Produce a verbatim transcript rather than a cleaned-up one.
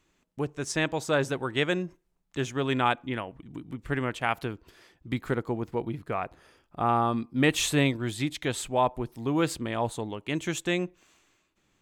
with the sample size that we're given, there's really not, you know, we, we pretty much have to be critical with what we've got. Um, Mitch saying Ruzicka swap with Lewis may also look interesting.